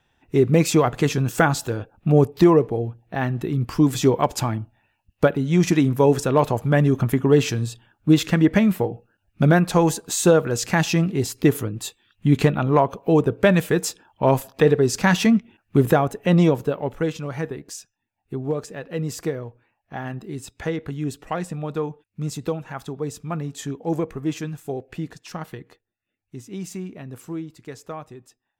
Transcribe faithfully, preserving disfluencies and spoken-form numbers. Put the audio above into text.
It makes your application faster, more durable, and improves your uptime. But it usually involves a lot of manual configurations, which can be painful. Memento's serverless caching is different. You can unlock all the benefits of database caching without any of the operational headaches. It works at any scale, and its pay-per-use pricing model means you don't have to waste money to over-provision for peak traffic. It's easy and free to get started.